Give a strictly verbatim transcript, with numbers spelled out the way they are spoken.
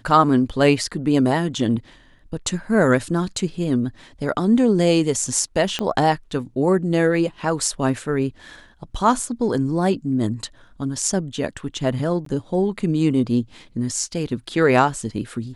commonplace could be imagined, but to her, if not to him, there underlay this especial act of ordinary housewifery, a possible enlightenment on a subject which had held the whole community in a state of curiosity for